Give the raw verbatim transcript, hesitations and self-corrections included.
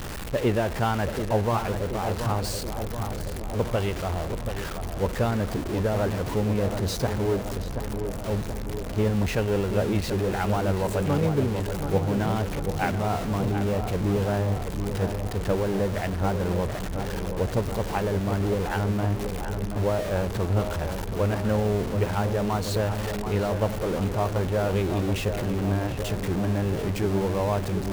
فإذا كانت أوضاع القطاع الخاص بالطريقة وكانت الإدارة الحكومية تستحوذ أو هي المشغل الرئيسي للعمالة الوطنية، وهناك أعباء مالية كبيرة تتولد عن هذا الوضع وتضغط على المالية العامة وترهقها، ونحن بحاجة ماسة إلى ضبط الإنفاق الجاري اللي يشكل منه شكل من الأجور والرواتب